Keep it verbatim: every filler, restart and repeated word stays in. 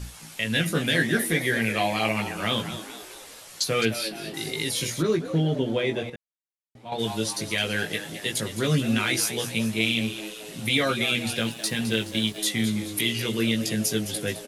And then from there, you're figuring it all out on your own. So it's it's just really cool the way that they put all of this together. It, it's a really nice looking game. V R games don't tend to be too visually intensive. They